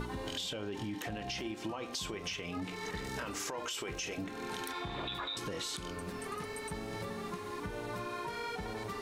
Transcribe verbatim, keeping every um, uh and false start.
so that you can achieve light switching and frog switching. This.